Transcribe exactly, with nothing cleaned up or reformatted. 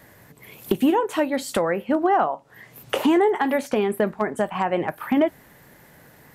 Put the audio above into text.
If you don't tell your story, who will? Canon understands the importance of having a printed